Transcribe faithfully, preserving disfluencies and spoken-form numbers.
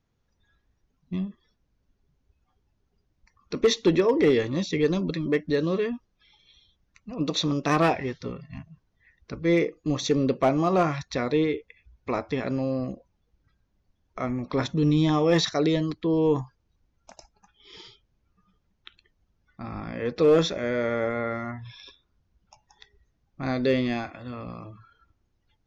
Ya. Tapi setuju oke ya, nya sigana bring back Janur ya. Untuk sementara gitu ya. Tapi musim depan malah cari pelatih anu anu kelas dunia weh sekalian tuh. Nah, ya terus eh mana adanya aduh.